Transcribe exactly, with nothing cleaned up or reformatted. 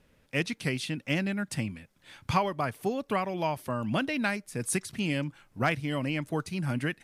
education, and entertainment. Powered by Full Throttle Law Firm, Monday nights at six p.m. right here on A M fourteen hundred